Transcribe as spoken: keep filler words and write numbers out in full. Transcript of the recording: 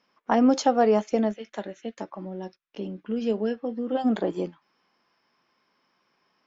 Hay muchas variaciones de esta receta, como la que incluye huevo duro en relleno.